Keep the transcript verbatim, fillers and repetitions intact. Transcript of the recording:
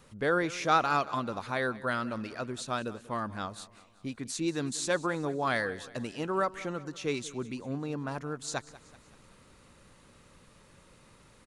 Barry shot out onto the higher ground on the other side of the farmhouse. He could see them severing the wires, and the interruption of the chase would be only a matter of seconds.